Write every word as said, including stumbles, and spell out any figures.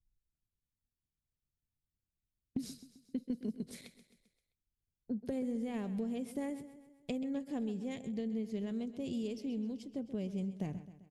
Pues, o sea, vos estás en una camilla donde solamente y eso y mucho te puedes sentar.